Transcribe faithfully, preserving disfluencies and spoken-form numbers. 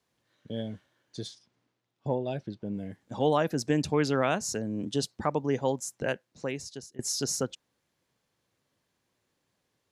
Yeah, just whole life has been there. The whole life has been Toys R Us, and just probably holds that place. Just it's just such